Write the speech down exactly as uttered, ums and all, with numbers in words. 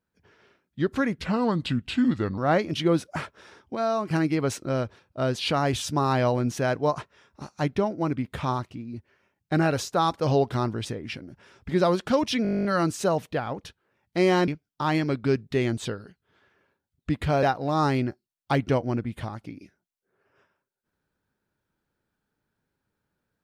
you're pretty talented too then, right? And she goes, well, kind of gave us a, a shy smile and said, well, I don't want to be cocky. And I had to stop the whole conversation because I was coaching her on self-doubt and I am a good dancer because that line, I don't want to be cocky.